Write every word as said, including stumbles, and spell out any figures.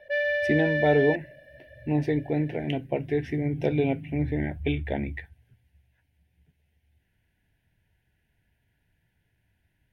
Sin embargo, no se encuentra en la parte occidental de la península balcánica.